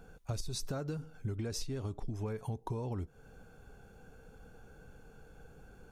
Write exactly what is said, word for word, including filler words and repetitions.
À ce stade, le glacier recouvrait encore le